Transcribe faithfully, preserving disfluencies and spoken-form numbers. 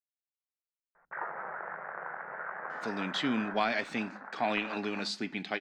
The Loon Tune, why I think calling a loon a sleeping tiger